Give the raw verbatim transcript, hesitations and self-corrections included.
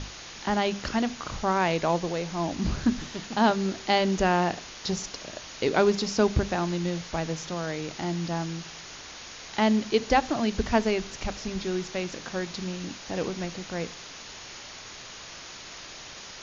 And I kind of cried all the way home. um, and uh, just, it, I was just so profoundly moved by this story. And um, and it definitely, because I had kept seeing Julie's face, occurred to me that it would make a great